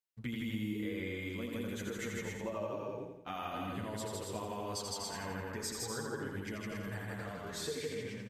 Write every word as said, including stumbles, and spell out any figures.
be a link in the description below. Uh, you can also follow us on our Discord, where we can jump in and have a conversation.